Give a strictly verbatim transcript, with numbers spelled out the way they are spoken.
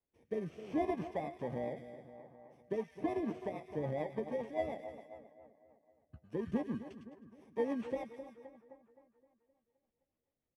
They should have stopped to help. They could have stopped to help, but guess what? They didn't. They didn't stop.